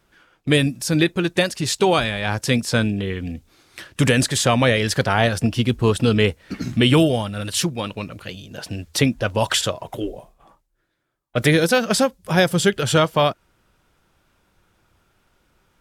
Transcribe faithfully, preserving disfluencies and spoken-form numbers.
Men sådan lidt på lidt dansk historie, jeg har tænkt sådan, øh, du danske sommer, jeg elsker dig, og sådan kigget på sådan noget med, med jorden og naturen rundt omkring en, og sådan ting, der vokser og gror. Og, det, og, så, og så har jeg forsøgt at sørge for,